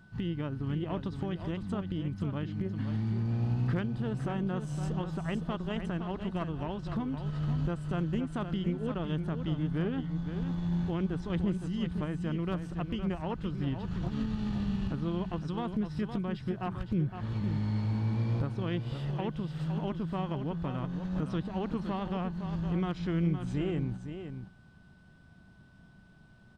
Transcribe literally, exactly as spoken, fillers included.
abbiege, also wenn die Autos vor euch rechts abbiegen zum Beispiel, könnte es sein, dass aus der Einfahrt rechts ein Auto gerade rauskommt, das dann links abbiegen oder rechts abbiegen will und es euch nicht sieht, weil es ja nur das abbiegende Auto sieht. Also auf sowas müsst ihr zum Beispiel achten, dass euch Autos, Autofahrer, hoppala, dass euch Autofahrer immer schön sehen.